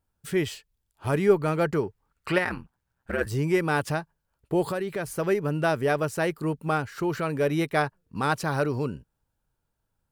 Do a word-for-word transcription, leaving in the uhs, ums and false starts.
फिस, हरियो गँगटो, क्ल्याम र झिँगे माछा पोखरीका सबैभन्दा व्यावसायिक रूपमा शोषण गरिएका माछाहरू हुन्।